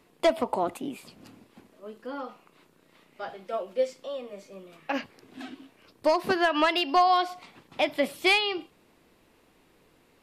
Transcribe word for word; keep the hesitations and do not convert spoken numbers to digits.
difficulties. Here we go. About to dunk this and this in there. Uh, both of the money balls, it's the same